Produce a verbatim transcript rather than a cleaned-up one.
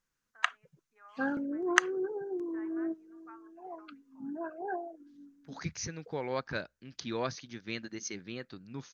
Por que que você não coloca um quiosque de venda desse evento no